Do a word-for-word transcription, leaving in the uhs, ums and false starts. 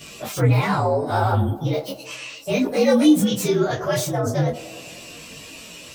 For now, um, you know, it, it leads me to a question that was going to